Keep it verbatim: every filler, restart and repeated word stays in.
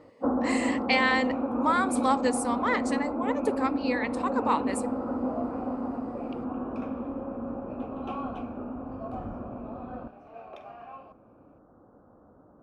And moms love this so much. And I wanted to come here and talk about this.